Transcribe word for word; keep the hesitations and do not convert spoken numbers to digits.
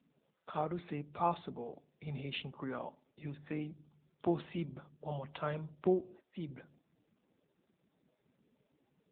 How to say possible in Haitian Creole? You say possible. One more time, possible.